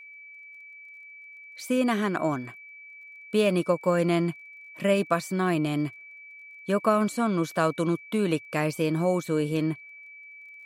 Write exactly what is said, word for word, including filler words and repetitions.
Siinä hän on, pienikokoinen, reipas nainen, joka on sonnustautunut tyylikkäisiin housuihin,